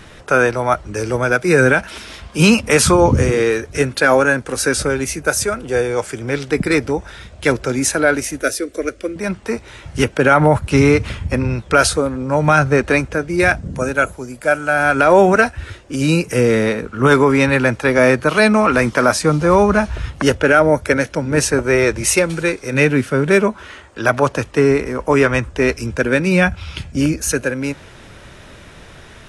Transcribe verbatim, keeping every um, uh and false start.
de Loma, de Loma de la Piedra, y eso eh, entra ahora en proceso de licitación. Ya yo firmé el decreto que autoriza la licitación correspondiente y esperamos que en un plazo no más de treinta días poder adjudicar la, la obra, y eh, luego viene la entrega de terreno, la instalación de obra, y esperamos que en estos meses de diciembre, enero y febrero la posta esté eh, obviamente intervenida y se termine.